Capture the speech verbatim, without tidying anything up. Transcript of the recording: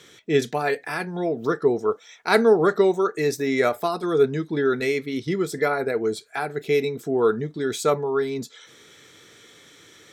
is by Admiral Rickover. Admiral Rickover is the uh, father of the nuclear navy. He was the guy that was advocating for nuclear submarines.